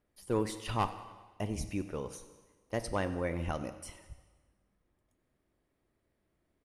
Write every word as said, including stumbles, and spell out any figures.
throws chalk at his pupils. That's why I'm wearing a helmet.